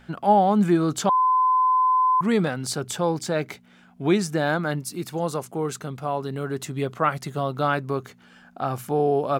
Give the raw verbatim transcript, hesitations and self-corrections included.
And on, we will talk agreements at Toltec Wisdom, and it was, of course, compiled in order to be a practical guidebook uh, for uh,